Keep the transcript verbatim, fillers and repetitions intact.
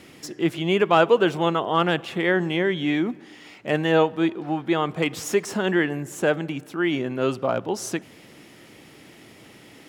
If you need a Bible, there's one on a chair near you, and they'll be, will be on page six hundred seventy-three in those Bibles.